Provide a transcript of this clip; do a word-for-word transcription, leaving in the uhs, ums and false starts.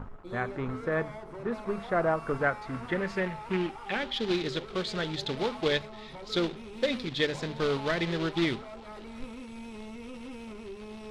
That being said, this week's shout out goes out to Jennison, who actually is a person I used to work with, so thank you, Jennison, for writing the review.